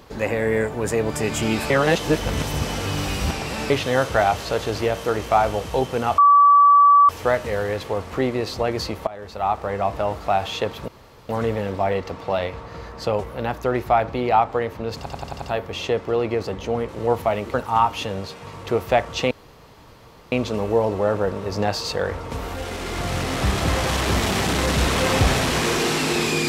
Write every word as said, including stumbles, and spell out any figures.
The Harrier was able to achieve air aircraft such as the F thirty-five will open up threat areas where previous legacy fighters that operate off L-class ships weren't even invited to play. So an F thirty-five B operating from this type of ship really gives a joint warfighting different options to affect change in the world wherever it is necessary.